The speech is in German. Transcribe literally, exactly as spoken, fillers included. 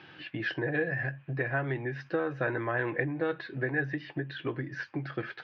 Wie schnell der Herr Minister seine Meinung ändert, wenn er sich mit Lobbyisten trifft.